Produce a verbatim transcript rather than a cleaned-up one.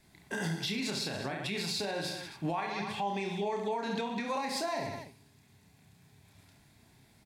Jesus said, right? Jesus says, why do you call me Lord, Lord, and don't do what I say?